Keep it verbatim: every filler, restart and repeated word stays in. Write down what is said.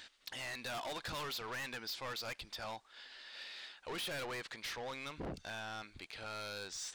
And uh, all the colors are random as far as I can tell. I wish I had a way of controlling them, um, because